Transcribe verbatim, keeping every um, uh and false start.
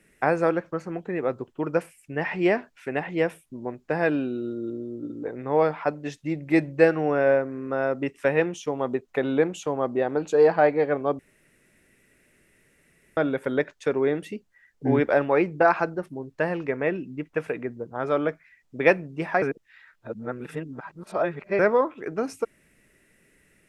عايز اقول لك مثلا ممكن يبقى الدكتور ده في ناحية في ناحية في منتهى ال... ان هو حد شديد جدا وما بيتفهمش وما بيتكلمش وما بيعملش اي حاجة غير ان هو اللي في الليكتشر ويمشي. مم. ويبقى المعيد بقى حد في منتهى الجمال، دي بتفرق جدا. عايز اقول لك بجد دي حاجة. احنا ملفين بحد سؤال في كده زي ما بقول- ده